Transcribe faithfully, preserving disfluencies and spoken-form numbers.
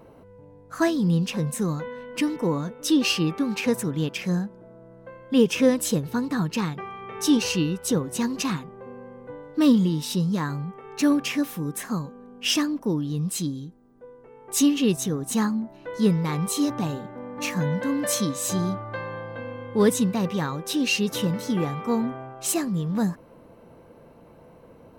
欢迎您乘坐中国巨石动车组列车，列车前方到站巨石九江站。魅力巡洋，舟车浮凑，商贾云集。今日九江引南接北，承东启西。我谨代表巨石全体员工向您问好。